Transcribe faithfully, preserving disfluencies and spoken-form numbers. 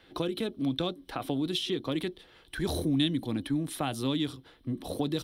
کاری که منتها تفاوتش چیه؟ کاری که توی خونه میکنه، توی اون فضای خود